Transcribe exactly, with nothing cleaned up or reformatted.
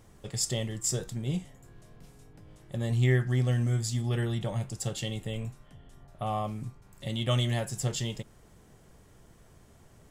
like a standard set to me. And then here, relearn moves, you literally don't have to touch anything. Um, and you don't even have to touch anything